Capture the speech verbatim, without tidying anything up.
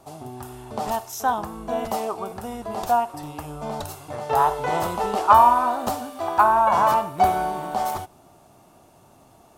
that someday it would lead me back to you. That may be all I need.